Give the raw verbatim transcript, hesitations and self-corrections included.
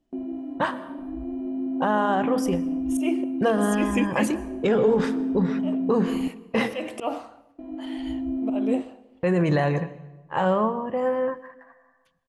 Ah, Rusia. Sí, sí, sí, Ah, sí. sí. Eh, Uf, uf, uf. Perfecto. Vale. Fue de milagro. Ahora.